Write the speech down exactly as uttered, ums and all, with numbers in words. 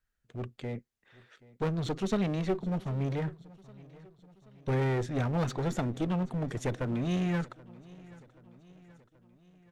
porque pues nosotros al inicio como familia, pues llevamos las cosas tranquilas, ¿no? Como que ciertas medidas,